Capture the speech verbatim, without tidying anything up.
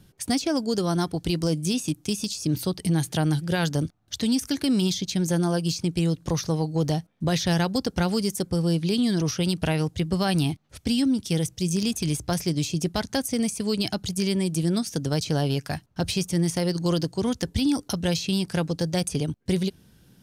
С начала года в Анапу прибыло десять тысяч семьсот иностранных граждан, что несколько меньше, чем за аналогичный период прошлого года. Большая работа проводится по выявлению нарушений правил пребывания. В приемнике распределителей с последующей депортацией на сегодня определены девяносто два человека. Общественный совет города-курорта принял обращение к работодателям, привлекая